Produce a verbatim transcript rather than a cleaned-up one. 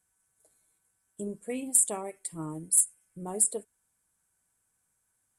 In prehistoric times, most of